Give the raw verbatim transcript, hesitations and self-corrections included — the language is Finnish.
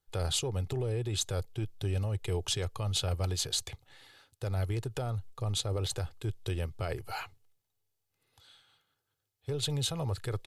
että Suomen tulee edistää tyttöjen oikeuksia kansainvälisesti. Tänään vietetään kansainvälistä tyttöjen päivää. Helsingin Sanomat kertoo